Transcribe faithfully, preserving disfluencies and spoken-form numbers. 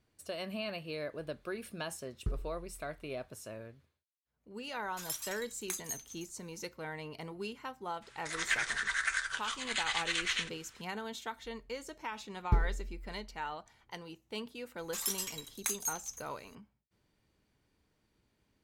And Hannah here with a brief message before we start the episode. We are on the third season of Keys to Music Learning, and we have loved every second. Talking about audiation-based piano instruction is a passion of ours, if you couldn't tell, and we thank you for listening and keeping us going.